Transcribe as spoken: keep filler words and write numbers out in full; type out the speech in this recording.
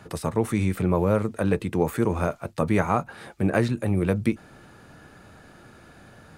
تصرفه في الموارد التي توفرها الطبيعة من أجل أن يلبي